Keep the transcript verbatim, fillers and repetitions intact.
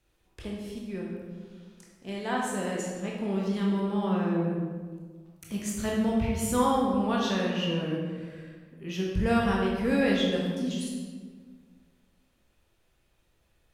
pleine figure. Et là, c'est, c'est vrai qu'on vit un moment euh, extrêmement puissant où moi, je, je, je pleure avec eux et je leur dis juste